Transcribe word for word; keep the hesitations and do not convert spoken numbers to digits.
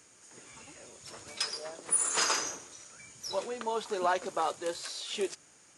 What we mostly like about this shoot